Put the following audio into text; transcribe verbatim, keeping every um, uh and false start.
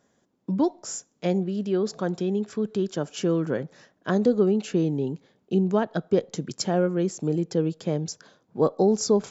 books and videos containing footage of children undergoing training in what appeared to be terrorist military camps were also